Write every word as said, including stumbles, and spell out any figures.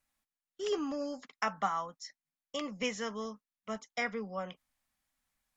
He moved about, invisible, but everyone